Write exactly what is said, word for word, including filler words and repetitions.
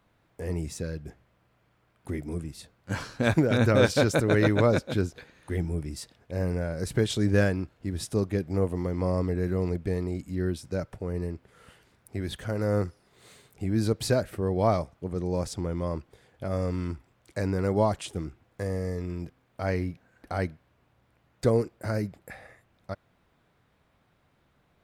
And he said, great movies. that, that was just the way he was, just great movies. And uh, especially then, he was still getting over my mom. It had only been eight years at that point, and he was kind of, he was upset for a while over the loss of my mom. Um, and then I watched them, and I, I don't, I...